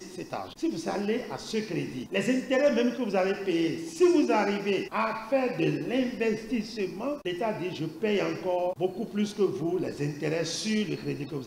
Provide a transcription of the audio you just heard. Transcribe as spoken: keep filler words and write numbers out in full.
cet argent. Si vous allez à ce crédit, les intérêts même que vous avez payés, si vous arrivez à faire de l'investissement, l'État dit je paye encore beaucoup plus que vous les intérêts sur le crédit que vous